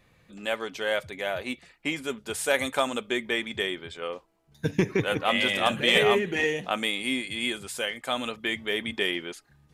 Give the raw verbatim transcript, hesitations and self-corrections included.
never draft a guy. He he's the the second coming of Big Baby Davis, yo. That, I'm just I'm being I'm, I mean he he is the second coming of Big Baby Davis.